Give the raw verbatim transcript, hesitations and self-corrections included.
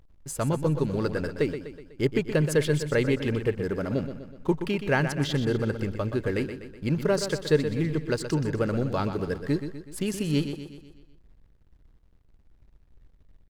சமபங்கு மூலதனத்தை Epic concessions private limited நிறுவனமும், குட்கி டிரான்ஸ்மிஷன் நிறுவனத்தின் பங்குகளை இன்ஃப்ராஸ்ட்ரக்சர் யீல்டு பிளஸ் டூ நிறுவனமும் வாங்குவதற்கு சிசிஐ